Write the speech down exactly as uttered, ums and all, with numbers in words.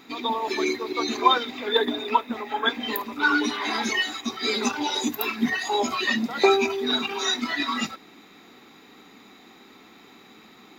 no todos los jueguitos son igual, sabía que igual en un momento no tengo por lo menos